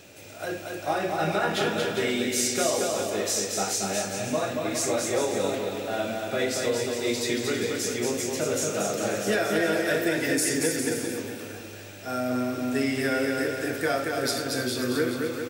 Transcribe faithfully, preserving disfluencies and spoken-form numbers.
I imagine that the skull of this bassinet might be slightly older, um, based on these two rivets. Do you want to tell us about that? Yeah, I, mean, I think it is significant. Um, the, uh, they've got, there's, there's a rivet